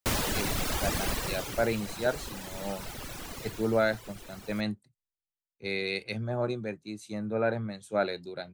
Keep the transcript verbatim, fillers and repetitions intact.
eh, la cantidad para iniciar, sino que tú lo hagas constantemente. Eh, es mejor invertir cien dólares mensuales durante